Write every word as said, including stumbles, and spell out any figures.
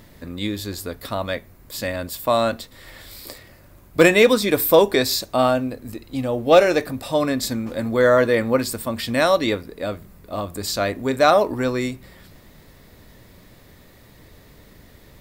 and uses the Comic Sans font, but enables you to focus on the, you know, what are the components and, and where are they and what is the functionality of, of, of the site without really